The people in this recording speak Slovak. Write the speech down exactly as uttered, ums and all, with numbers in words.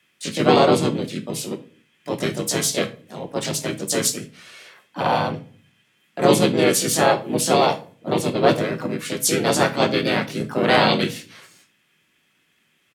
Cíti veľa rozhodnutí po, po tejto ceste, alebo počas tejto cesty. A rozhodne si sa musela rozhodovať, tak ako my všetci, na základe nejakých reálnych